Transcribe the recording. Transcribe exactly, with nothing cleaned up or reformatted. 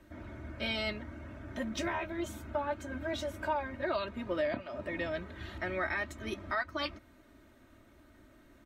in the driver's spot to the British car. There are a lot of people there. I don't know what they're doing. And we're at the ArcLight